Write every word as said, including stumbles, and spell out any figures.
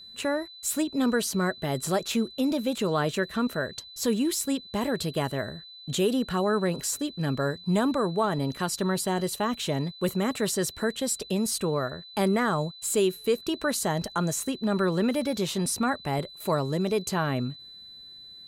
Sleep Number Smart Beds let you individualize your comfort so you sleep better together. J D Power ranks Sleep Number number one in customer satisfaction with mattresses purchased in-store. And now, save fifty percent on the Sleep Number Limited Edition Smart Bed for a limited time.